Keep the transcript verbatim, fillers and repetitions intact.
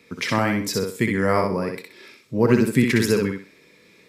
trying to figure out like what are the features that we